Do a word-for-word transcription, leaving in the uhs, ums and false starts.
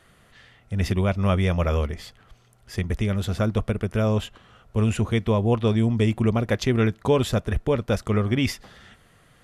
En ese lugar no había moradores. Se investigan los asaltos perpetrados por un sujeto a bordo de un vehículo marca Chevrolet Corsa, tres puertas, color gris,